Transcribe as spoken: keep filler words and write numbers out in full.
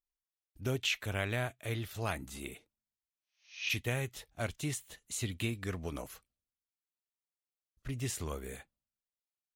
Дочь короля Эльфландии. Читает артист Сергей Горбунов. Предисловие.